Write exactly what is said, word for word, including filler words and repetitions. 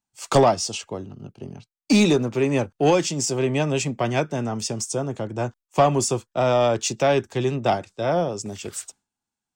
в классе школьном, например. Или, например, очень современная, очень понятная нам всем сцена, когда Фамусов э, читает календарь, да, значит,